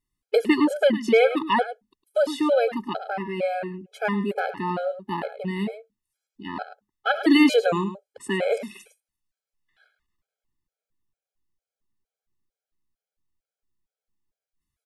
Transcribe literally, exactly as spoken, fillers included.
If it was the gym, I'd for sure wake up at five a.m, try and be that girl that, you know, yeah. I'm delusional, so...